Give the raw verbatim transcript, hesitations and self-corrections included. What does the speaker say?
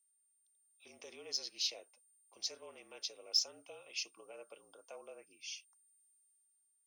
L'interior és esguixat, conserva una imatge de la santa aixoplugada per un retaule de guix.